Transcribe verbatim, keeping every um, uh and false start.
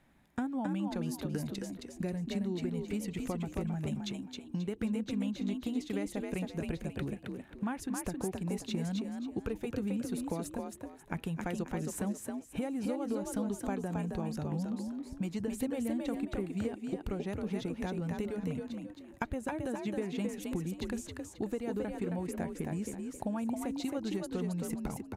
anualmente aos estudantes, garantindo o benefício de forma permanente, independentemente de quem estivesse à frente da prefeitura. Márcio destacou que, neste ano, o prefeito Vinícius Costa, a quem faz oposição, realizou a doação do fardamento aos alunos, medida semelhante ao que previa o projeto rejeitado anteriormente. Apesar das divergências políticas, o vereador afirmou estar feliz com a iniciativa do gestor municipal.